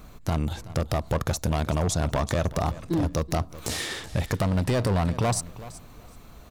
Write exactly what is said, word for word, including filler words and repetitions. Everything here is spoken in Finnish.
tämän tota, podcastin aikana useampaan kertaan. Mm. Ja, tota, ehkä tämmöinen tietynlainen klass